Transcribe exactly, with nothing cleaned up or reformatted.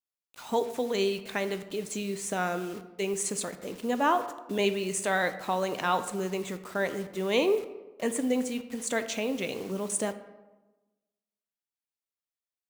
hopefully kind of gives you some things to start thinking about. Maybe you start calling out some of the things you're currently doing and some things you can start changing, little step